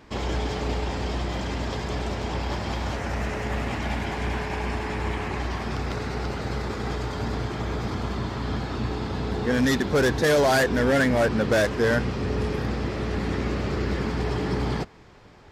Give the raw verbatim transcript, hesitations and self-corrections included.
You're going to need to put a tail light and a running light in the back there.